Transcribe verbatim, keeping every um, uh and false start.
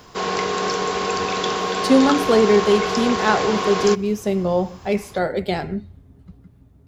Two months later they came out with the debut single "I Start Again".